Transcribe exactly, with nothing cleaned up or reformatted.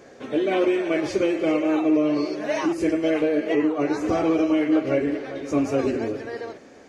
എല്ലാവരെയും മനുഷ്യരായി കാണുക എന്നുള്ളതാണ് ഈ സിനിമയുടെ ഒരു അടിസ്ഥാനപരമായിട്ടുള്ള കാര്യം സംസാരിക്കുന്നത്.